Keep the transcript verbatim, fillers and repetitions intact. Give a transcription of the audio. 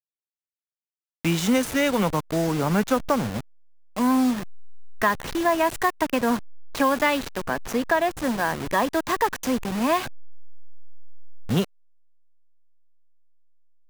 ビジネス英語の学校を辞めちゃったの？うん。学費は安かったけど、教材費とか追加レッスンが意外と高くついてね。